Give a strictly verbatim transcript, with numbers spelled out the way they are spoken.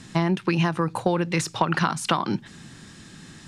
and we have recorded this podcast on.